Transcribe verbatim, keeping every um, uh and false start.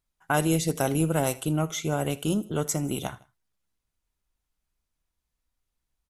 Aries eta Libra ekinokzioarekin lotzen dira.